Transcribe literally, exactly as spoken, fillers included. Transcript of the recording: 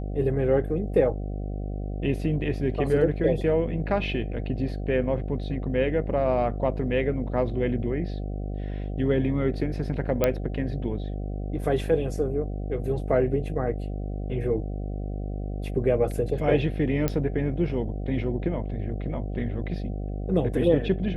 Ele é melhor que o Intel. Esse, esse daqui Nossa, é melhor do que o Intel em cachê. Aqui diz que é nove ponto cinco mega para quatro mega no caso do L dois. E o L um é oitocentos e sessenta kilobytes para quinhentos e doze. E faz diferença, viu? Eu vi uns par de benchmark em jogo. Tipo, ganha bastante. Faz diferença dependendo do jogo. Tem jogo que não, tem jogo que não, tem jogo que sim. Não, depende tem, do é... tipo de jogo.